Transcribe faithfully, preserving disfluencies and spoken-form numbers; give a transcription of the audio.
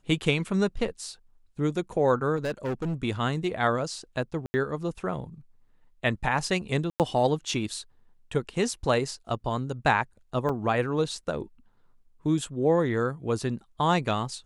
He came from the pits, through the corridor that opened behind the arras at the rear of the throne, and passing into the Hall of Chiefs, took his place upon the back of a riderless thoat, whose warrior was an Aigos